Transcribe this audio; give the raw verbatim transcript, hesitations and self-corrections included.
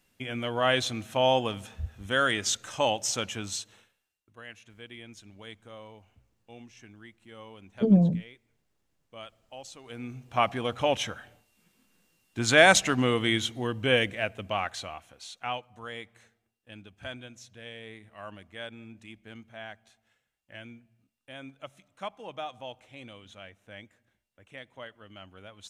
in the rise and fall of various cults, such as the Branch Davidians in Waco, Om Shinrikyo and Heaven's mm-hmm. Gate, but also in popular culture. Disaster movies were big at the box office. Outbreak, Independence Day, Armageddon, Deep Impact, and, and a few, couple about volcanoes, I think. I can't quite remember. That was